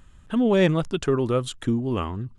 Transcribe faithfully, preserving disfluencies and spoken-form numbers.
Come away and let the turtle doves coo alone.